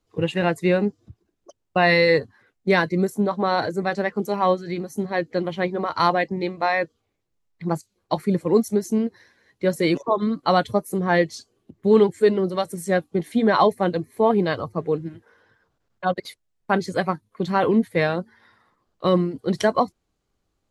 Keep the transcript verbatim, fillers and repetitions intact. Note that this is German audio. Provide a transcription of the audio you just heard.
oder schwerer als wir, weil ja, die müssen nochmal, sind weiter weg von zu Hause, die müssen halt dann wahrscheinlich nochmal arbeiten nebenbei, was auch viele von uns müssen, die aus der E U kommen, aber trotzdem halt Wohnung finden und sowas, das ist ja mit viel mehr Aufwand im Vorhinein auch verbunden. Dadurch fand ich das einfach total unfair. Ähm, und ich glaube auch,